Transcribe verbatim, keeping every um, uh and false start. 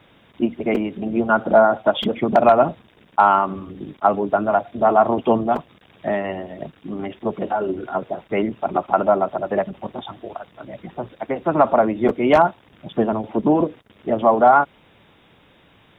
i sí que hi tingui una altra estació soterrada um, al voltant de la, de la rotonda eh, més propera al, al castell per la part de la carretera que porta a Sant Cugat. Aquesta, aquesta és la previsió que hi ha, després en un futur ja es veurà